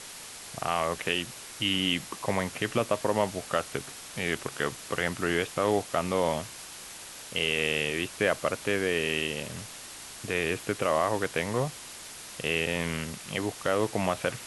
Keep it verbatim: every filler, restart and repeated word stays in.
Ah, ok. ¿Y como en qué plataforma buscaste? Eh, porque, por ejemplo, yo he estado buscando, eh, viste, aparte de, de este trabajo que tengo, em, he buscado cómo hacer